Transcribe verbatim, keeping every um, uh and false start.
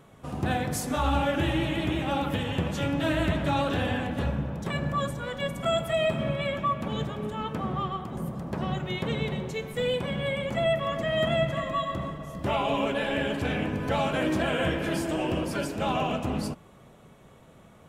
Ex Maria Virgine gaudente, tempus verdis crucifium putum tapas, carmine incitini devoteritas. Gaudete, gaudete, Christus est natus.